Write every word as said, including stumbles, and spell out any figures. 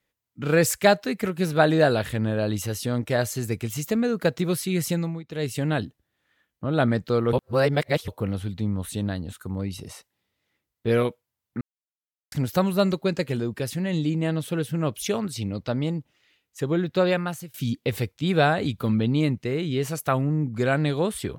rescato y creo que es válida la generalización que haces de que el sistema educativo sigue siendo muy tradicional, ¿no? La metodología con los últimos cien años, como dices. Pero nos estamos dando cuenta que la educación en línea no solo es una opción, sino también se vuelve todavía más efi- efectiva y conveniente y es hasta un gran negocio.